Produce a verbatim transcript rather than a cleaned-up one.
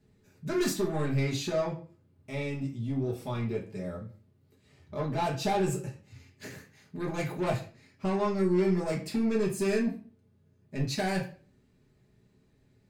The Mister Warren Hayes Show, and you will find it there. Oh God, chat is, we're like what? How long are we in? We're like two minutes in, and chat,